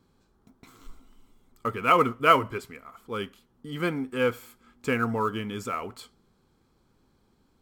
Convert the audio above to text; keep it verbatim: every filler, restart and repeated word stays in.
Okay, that would that would piss me off. Like, even if Tanner Morgan is out,